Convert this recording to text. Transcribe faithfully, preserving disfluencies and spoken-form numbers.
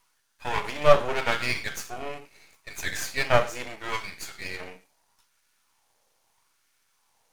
Paul Wiemer wurde dagegen gezwungen, ins Exil nach Siebenbürgen zu gehen.